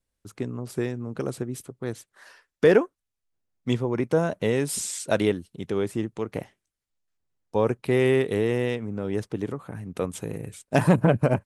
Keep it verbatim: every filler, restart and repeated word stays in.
Es que no sé, nunca las he visto, pues. Pero mi favorita es Ariel, y te voy a decir por qué. Porque eh, mi novia es pelirroja, entonces.